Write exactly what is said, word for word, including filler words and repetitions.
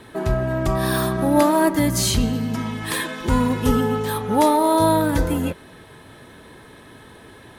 我的情不移我的